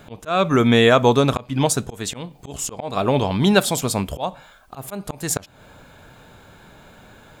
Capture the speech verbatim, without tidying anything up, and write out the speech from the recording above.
comptable, mais abandonne rapidement cette profession pour se rendre à Londres en mille neuf cent soixante-trois afin de tenter sa chance.